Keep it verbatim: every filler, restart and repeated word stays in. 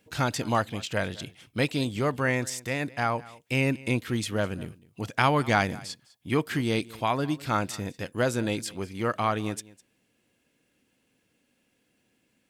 content marketing strategy, making your brand stand out and increase revenue. With our guidance, you'll create quality content that resonates with your audience